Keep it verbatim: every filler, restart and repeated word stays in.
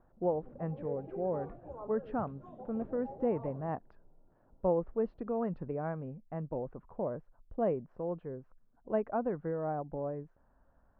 Wolf and George Ward were chums from the first day they met. Both wished to go into the army, and both, of course, played soldiers, like other virile boys.